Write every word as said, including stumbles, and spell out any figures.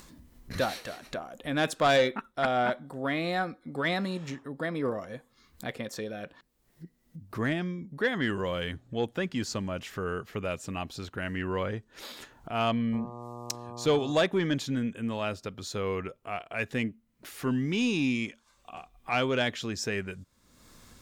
dot, dot, dot. And that's by uh, Graham, Grammy, Grammy Roy. I can't say that. Graham, Grammy Roy. Well, thank you so much for, for that synopsis, Grammy Roy. Um, so like we mentioned in, in the last episode, I, I think for me, I would actually say that